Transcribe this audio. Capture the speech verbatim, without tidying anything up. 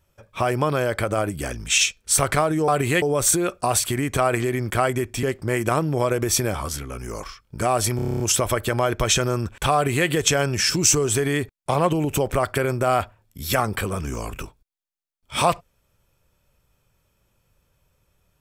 Haymana'ya kadar gelmiş. Sakarya Arihe Ovası askeri tarihlerin kaydettiği meydan muharebesine hazırlanıyor. Gazi Mustafa Kemal Paşa'nın tarihe geçen şu sözleri Anadolu topraklarında yankılanıyordu. Hat